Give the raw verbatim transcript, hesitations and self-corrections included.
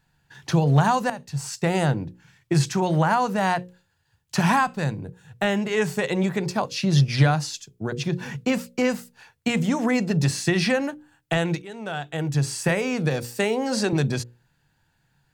To allow that to stand is to allow that to happen. And if, and you can tell she's just ripped. She goes, if, if, if you read the decision and in the, and to say the things in the decision,